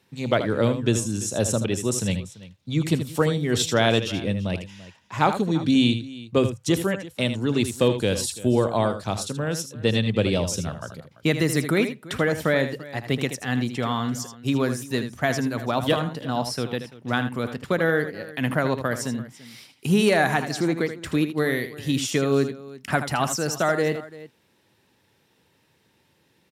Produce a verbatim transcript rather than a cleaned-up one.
thinking about your own business as somebody's listening, you can frame your strategy in like, how can we be both different and really focused for our customers than anybody else in our market? Yeah, there's a great Twitter thread. I think it's Andy Johns. He was the president of Wealthfront yep. and also did ran growth at Twitter, an incredible person. He uh, had this really great tweet where he showed how Telsa started.